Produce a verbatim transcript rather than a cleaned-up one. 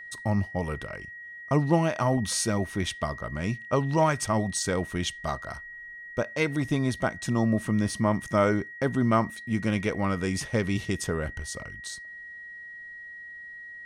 on holiday. A right old selfish bugger, me. A right old selfish bugger. But everything is back to normal from this month, though. Every month you're going to get one of these heavy hitter episodes.